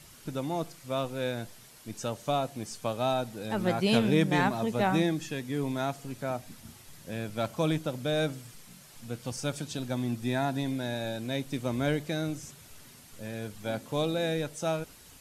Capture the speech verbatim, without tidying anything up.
קדמות כבר מצרפת, מספרד, מהקריבים, עבדים שהגיעו מאפריקה, והכל התערבב בתוספת של גם אינדיאנים, נייטיב אמריקנס, והכל יצר